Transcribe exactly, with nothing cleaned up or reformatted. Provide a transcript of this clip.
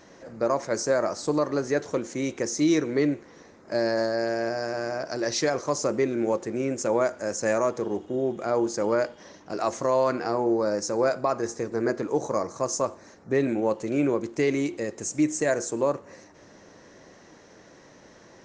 برفع سعر السولار الذي يدخل في كثير من الأشياء الخاصة بالمواطنين، سواء سيارات الركوب أو سواء الأفران أو سواء بعض الاستخدامات الأخرى الخاصة بالمواطنين، وبالتالي تثبيت سعر السولار